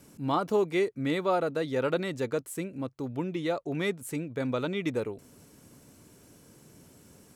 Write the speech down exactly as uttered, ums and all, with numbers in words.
ಮಾಧೋಗೆ ಮೇವಾರದ ಎರಡನೇ ಜಗತ್ ಸಿಂಗ್ ಮತ್ತು ಬುಂಡಿಯ ಉಮೇದ್ ಸಿಂಗ್ ಬೆಂಬಲ ನೀಡಿದರು.